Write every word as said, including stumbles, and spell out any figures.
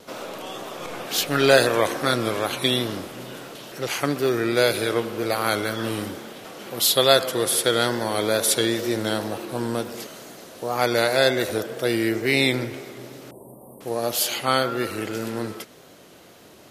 بسم الله الرحمن الرحيم. الحمد لله رب العالمين، والصلاة والسلام على سيدنا محمد وعلى آله الطيبين وأصحابه المنتجبين.